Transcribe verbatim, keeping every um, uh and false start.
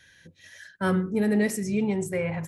Um, you know, the nurses' unions there have